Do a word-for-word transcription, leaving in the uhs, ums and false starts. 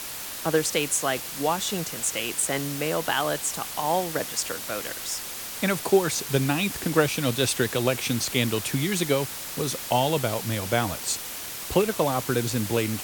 Other states like Washington State send mail ballots to all registered voters. And of course, the ninth Congressional District election scandal two years ago was all about mail ballots. Political operatives in Bladen